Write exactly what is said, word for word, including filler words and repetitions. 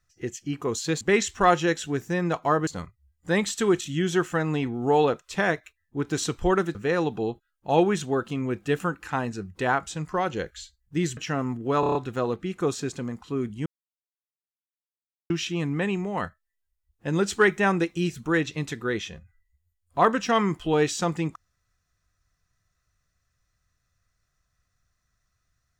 its ecosystem based projects within the Arbitrum. Thanks to its user-friendly rollup tech, with the support of it available, always working with different kinds of dApps and projects. These Arbitrum well-developed ecosystem include Yushi and many more. And let's break down the E T H Bridge integration. Arbitrum employs something